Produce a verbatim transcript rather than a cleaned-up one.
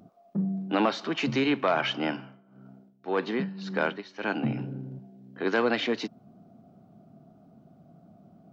На мосту четыре башни, по две с каждой стороны. Когда вы начнете